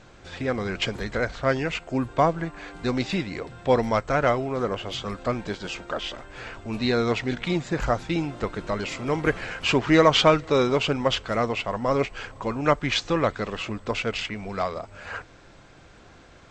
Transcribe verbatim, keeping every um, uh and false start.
anciano de ochenta y tres años, culpable de homicidio por matar a uno de los asaltantes de su casa. Un día de dos mil quince, Jacinto, que tal es su nombre, sufrió el asalto de dos enmascarados armados con una pistola que resultó ser simulada.